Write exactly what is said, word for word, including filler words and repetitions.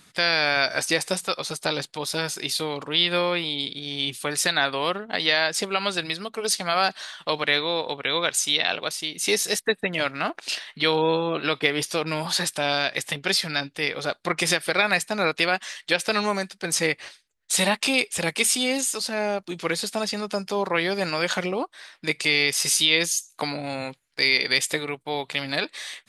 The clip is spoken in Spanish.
Ta- Ya está, hasta- o sea, hasta la esposa hizo ruido y, y fue el senador. Allá, si hablamos del mismo, creo que se llamaba Obrego, Obrego García, algo así. Sí, es este señor, ¿no? Yo lo que he visto, no, o sea, está, está impresionante. O sea, porque se aferran a esta narrativa. Yo hasta en un momento pensé, ¿será que, será que sí es? O sea, y por eso están haciendo tanto rollo de no dejarlo, de que si sí es como de, de este grupo criminal.